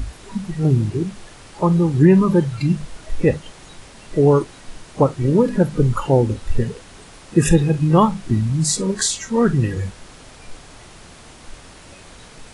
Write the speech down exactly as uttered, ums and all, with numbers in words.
landed on the rim of a deep pit, or what would have been called a pit if it had not been so extraordinary.